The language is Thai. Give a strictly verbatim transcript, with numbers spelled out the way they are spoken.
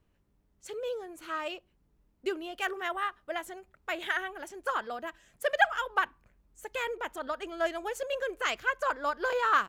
ฉันมีเงินใช้เดี๋ยวนี้แกรู้ไหมว่าเวลาฉันไปห้างแล้วฉันจอดรถอะฉันไม่ต้องเอาบัตรสแกนบัตรจอดรถเองเลยนะเว้ยฉันมีเงินจ่ายค่าจอดรถเลยอะ